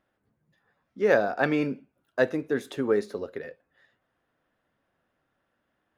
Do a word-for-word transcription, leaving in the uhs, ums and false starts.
Yeah, I mean, I think there's two ways to look at it.